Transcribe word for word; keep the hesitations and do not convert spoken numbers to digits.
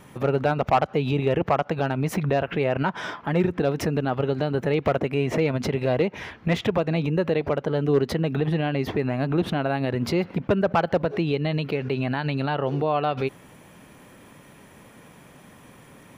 அவர்கள் தான் அந்த படத்தை ஈர்க்காரு. படத்துக்கான மியூசிக் டைரக்டர் யாருன்னா அனிருத் ரவிச்சந்திரன் அவர்கள் தான் அந்த திரைப்படத்துக்கு இசை அமைச்சிருக்காரு. நெக்ஸ்ட் பார்த்தீங்கன்னா இந்த திரைப்படத்துலேருந்து ஒரு சின்ன கிளிப்ஸ் நான் யூஸ் பண்ணியிருந்தாங்க. கிளிப்ஸ் நடந்தாங்க இருந்துச்சு. இப்போ இந்த படத்தை பற்றி என்னென்னு கேட்டிங்கன்னா நீங்களாம் ரொம்ப ஆளாக வெயிட்